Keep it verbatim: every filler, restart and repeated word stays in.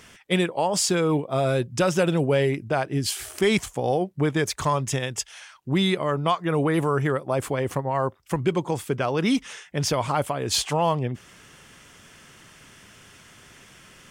And it also uh, does that in a way that is faithful with its content. We are not going to waver here at Lifeway from our from biblical fidelity. And so Hi-Fi is strong in